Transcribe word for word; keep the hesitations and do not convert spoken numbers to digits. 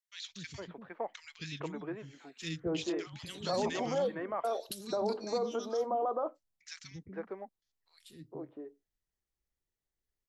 Ils sont très forts. Ils sont très forts. Comme le Brésil. Comme le Brésil, du coup. Et t'as retrouvé Neymar. T'as retrouvé un peu de Neymar là-bas? Exactement. Exactement. Ok. Ok.